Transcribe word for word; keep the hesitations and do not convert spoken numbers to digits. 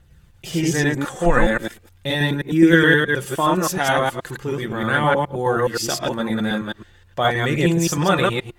he's in Corinth, and either the funds have completely run out, or he's supplementing them by making some money